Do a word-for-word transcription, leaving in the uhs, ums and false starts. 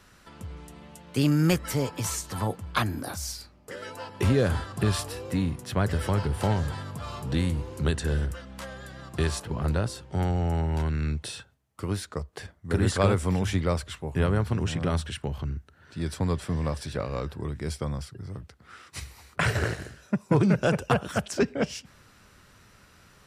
Die Mitte ist woanders. Hier ist die zweite Folge von Die Mitte ist woanders und... Grüß Gott. Wir haben gerade von Uschi Glas gesprochen. Ja, wir haben von Uschi ja. Glas gesprochen. Die jetzt hundertfünfundachtzig Jahre alt wurde. Gestern hast du gesagt. hundertachtzig